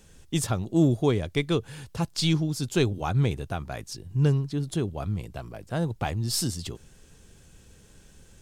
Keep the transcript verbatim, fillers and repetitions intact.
一场误会啊，结果它几乎是最完美的蛋白质，能就是最完美的蛋白质，它有百分之四十九。